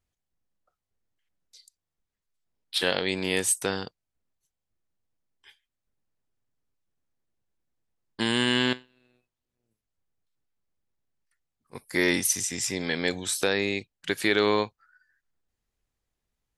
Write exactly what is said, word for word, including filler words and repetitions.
Xavi, Iniesta. Mm, ok, sí, sí, sí, me, me gusta y prefiero